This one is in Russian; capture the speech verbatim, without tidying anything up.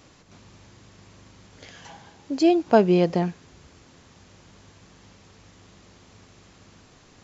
день победы